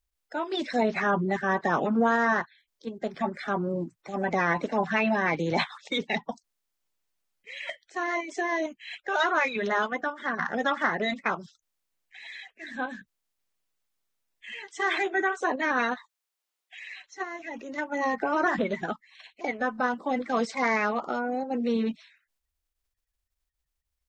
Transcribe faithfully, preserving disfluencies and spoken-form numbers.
ก็มีเคยทำนะคะแต่อ้วนว่ากินเป็นคำคำธรรมดาที่เขาให้มาดีแล้วดีแล้วใช่ใช่ก็อร่อยอยู่แล้วไม่ต้องหาไม่ต้องหาเรื่องทำใช่ไม่ต้องสรรหาใช่ค่ะกินธรรมดาก็อร่อยแล้วเห็นแบบบางคนเขาแชร์ว่าเออมันมี